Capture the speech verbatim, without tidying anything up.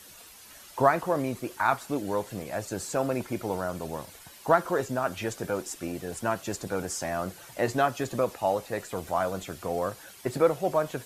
Grindcore means the absolute world to me, as does so many people around the world. Grindcore is not just about speed, it's not just about a sound, and it's not just about politics or violence or gore. It's about a whole bunch of